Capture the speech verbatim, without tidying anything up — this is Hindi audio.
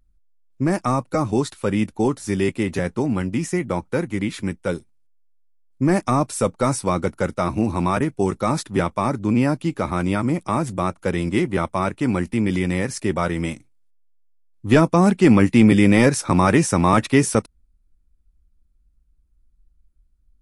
मैं आपका होस्ट फरीदकोट जिले के जैतो मंडी से डॉक्टर गिरीश मित्तल। मैं आप सबका स्वागत करता हूं हमारे पॉडकास्ट व्यापार दुनिया की कहानियां में। आज बात करेंगे व्यापार के मल्टीमिलियनेयर्स के बारे में। व्यापार के मल्टीमिलियनेयर्स हमारे समाज के सब